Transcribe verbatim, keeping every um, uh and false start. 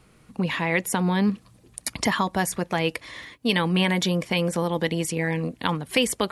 We hired someone to help us with, like, you know, managing things a little bit easier and on the Facebook